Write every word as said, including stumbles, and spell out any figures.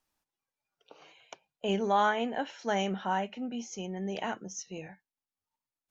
A line of flame high can be seen in the atmosphere.